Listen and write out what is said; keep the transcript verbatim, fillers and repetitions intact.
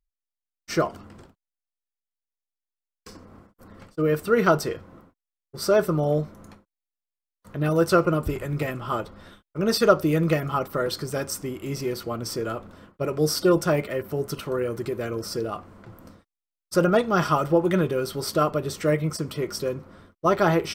shop. So we have three H U Ds here. We'll save them all. And now let's open up the in-game H U D. I'm going to set up the in-game H U D first because that's the easiest one to set up. But it will still take a full tutorial to get that all set up. So to make my H U D, what we're going to do is we'll start by just dragging some text in. Like I